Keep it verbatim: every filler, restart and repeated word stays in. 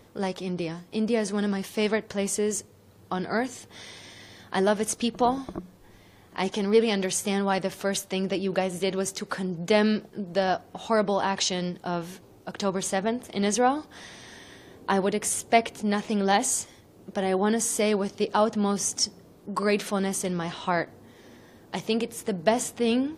like India. India is one of my favorite places on earth. I love its people. I can really understand why the first thing that you guys did was to condemn the horrible action of October seventh in Israel. I would expect nothing less, but I want to say with the utmost gratefulness in my heart, I think it's the best thing